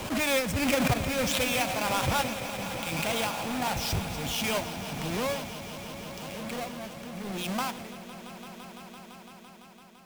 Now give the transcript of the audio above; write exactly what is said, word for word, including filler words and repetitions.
No quiere decir que el partido esté a trabajar en que haya una sucesión. Yo creo una imagen